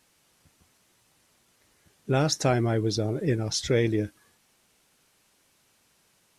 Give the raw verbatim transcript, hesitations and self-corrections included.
Last time I was on in Australia.